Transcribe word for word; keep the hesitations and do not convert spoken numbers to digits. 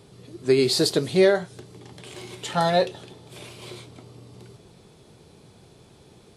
the system here, turn it,